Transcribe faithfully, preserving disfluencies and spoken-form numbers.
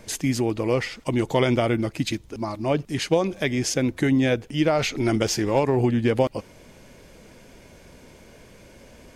Ez tíz oldalas, ami a kalendárőrnek kicsit már nagy, és van egészen könnyed írás, nem beszélve arról, hogy ugye van a